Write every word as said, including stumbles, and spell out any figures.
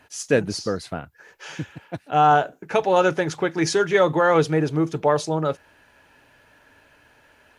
said the Spurs fan. uh, a couple other things quickly. Sergio Aguero has made his move to Barcelona.